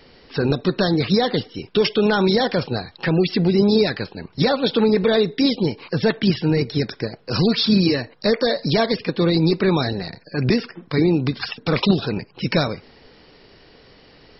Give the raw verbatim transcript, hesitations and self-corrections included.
Це на питаннях якості, то, що нам якісно, комусь буде неякісним. Ясно, що ми не брали пісні, записані кепсько, глухі. Це якість, яка не приймальна. Диск повинен бути прослуханий, цікавий.